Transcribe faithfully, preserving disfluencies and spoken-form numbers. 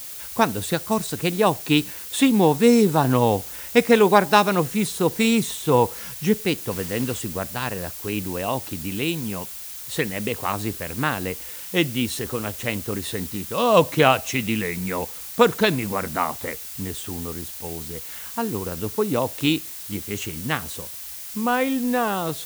quando si accorse che gli occhi si muovevano e che lo guardavano fisso fisso. Geppetto, vedendosi guardare da quei due occhi di legno, se n'ebbe quasi per male e disse con accento risentito: «Occhiacci di legno, perché mi guardate?» Nessuno rispose. Allora, dopo gli occhi, gli fece il naso. Ma il naso